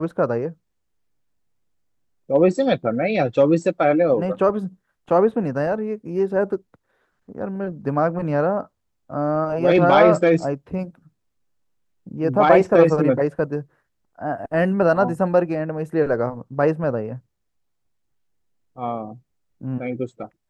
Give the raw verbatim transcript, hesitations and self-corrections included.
चौबीस का था ये। चौबीस में था नहीं यार, चौबीस से पहले नहीं, होगा। चौबीस चौबीस में नहीं था यार, ये ये शायद, यार मेरे दिमाग में नहीं आ रहा। आ, ये वही था बाईस तेईस। I think. ये था बाईस बाईस का था, तेईस सॉरी में। बाईस का। एंड में था ना, हाँ दिसंबर के एंड में, इसलिए लगा बाईस में था ये। हाँ। हम्म। नहीं कुछ था।